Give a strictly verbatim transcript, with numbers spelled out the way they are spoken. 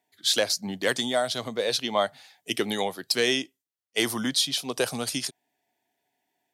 slechts nu dertien jaar zeg maar, bij Esri, maar ik heb nu ongeveer twee evoluties van de technologie